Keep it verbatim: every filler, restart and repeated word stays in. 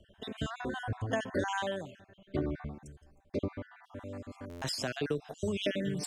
tagal kasalukuyan